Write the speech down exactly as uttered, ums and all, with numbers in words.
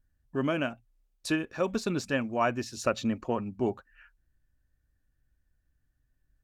Ramona, to help us understand why this is such an important book,